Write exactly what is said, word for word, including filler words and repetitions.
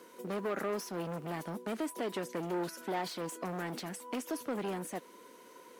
Ve borroso y nublado, ve destellos de luz, flashes o manchas. Estos podrían ser